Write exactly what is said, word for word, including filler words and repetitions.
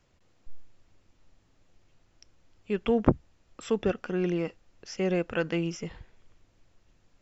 ютуб супер крылья серия про дейзи